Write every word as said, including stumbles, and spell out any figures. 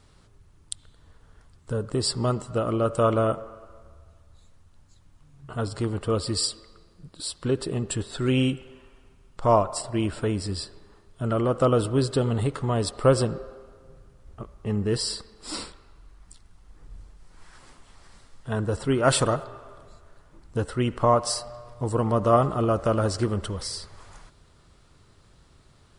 that this month that Allah Ta'ala has given to us is split into three parts, three phases. And Allah Ta'ala's wisdom and hikmah is present in this. And the three ashra, the three parts of Ramadan, Allah Ta'ala has given to us.